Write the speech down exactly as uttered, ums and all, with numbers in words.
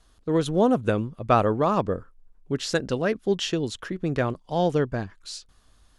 There was one of them about a robber, which sent delightful chills creeping down all their backs.